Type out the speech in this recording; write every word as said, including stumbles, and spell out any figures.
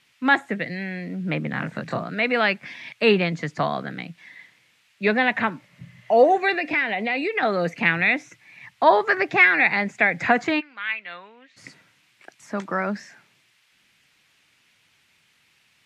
Must have been, maybe not a foot taller. Maybe like eight inches taller than me. You're going to come over the counter. Now, you know those counters. Over the counter and start touching my nose. That's so gross.